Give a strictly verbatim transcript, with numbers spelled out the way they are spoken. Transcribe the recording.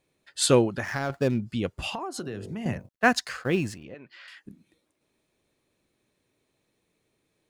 So to have them be a positive, man, that's crazy. And